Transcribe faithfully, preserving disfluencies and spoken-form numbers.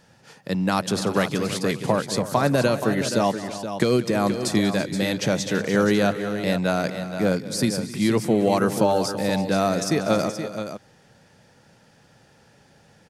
and not just a regular state park. So find that out for yourself. Go down to that Manchester area and uh, uh, see some beautiful waterfalls and uh, see a, a, a